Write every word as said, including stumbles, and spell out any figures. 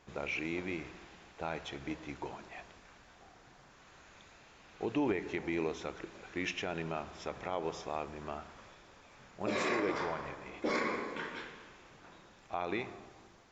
da živi, taj će biti gonjen. Od uvijek je bilo sa hrišćanima, sa pravoslavnima, oni su uvijek gonjeni. Ali